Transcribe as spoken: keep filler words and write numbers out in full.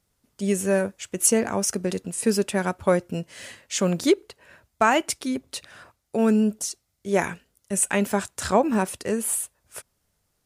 diese speziell ausgebildeten Physiotherapeuten schon gibt, bald gibt und ja, es einfach traumhaft ist,